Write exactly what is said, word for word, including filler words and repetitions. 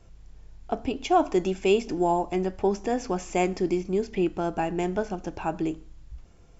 A picture of the defaced wall and the posters was sent to this newspaper by members of the public